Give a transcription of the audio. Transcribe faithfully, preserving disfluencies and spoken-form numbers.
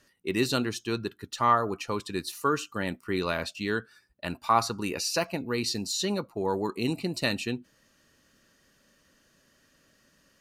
It is understood that Qatar, which hosted its first Grand Prix last year, and possibly a second race in Singapore, were in contention.